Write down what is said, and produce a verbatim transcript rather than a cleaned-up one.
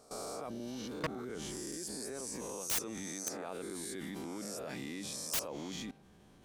A mulher são iniciada pelos servidores da rede de saúde